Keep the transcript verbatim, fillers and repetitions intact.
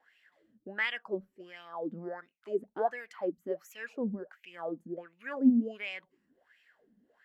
medical field or these other types of social work fields, and they really needed